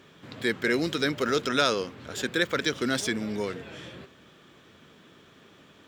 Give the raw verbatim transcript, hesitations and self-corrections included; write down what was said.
Te pregunto también por el otro lado, hace tres partidos que no hacen un gol.